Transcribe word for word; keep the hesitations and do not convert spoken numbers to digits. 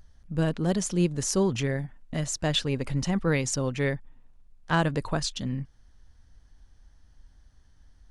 But let us leave the soldier, especially the contemporary soldier, out of the question.